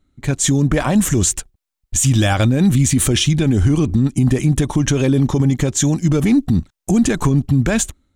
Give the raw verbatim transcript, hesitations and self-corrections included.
Kommunikation beeinflusst. Sie lernen, wie sie verschiedene Hürden in der interkulturellen Kommunikation überwinden und der Kunden best